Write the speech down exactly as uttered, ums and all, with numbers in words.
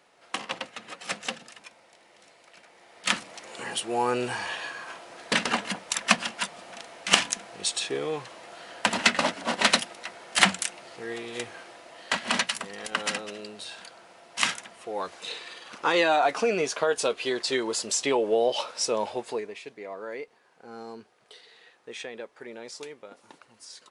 There's one. There's two. Three. And four. I, uh, I cleaned these carts up here too with some steel wool, so hopefully they should be alright. Um, they shined up pretty nicely, but let's